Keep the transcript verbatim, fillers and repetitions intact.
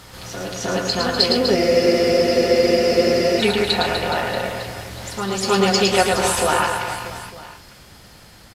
So it's, so it's not too late. You're tired. Just want to take up the slack.